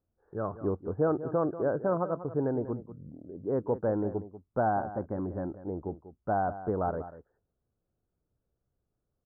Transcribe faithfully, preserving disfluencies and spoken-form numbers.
Joo. juttu. Se on, se on, se on hakattu sinne niin kuin E K P:n niin kuin päätekemisen niin kuin pääpilariksi.